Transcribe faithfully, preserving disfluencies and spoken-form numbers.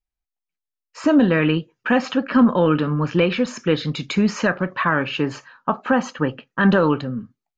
Similarly, Prestwick-cum-Oldham was later split into two separate parishes of Prestwick and Oldham.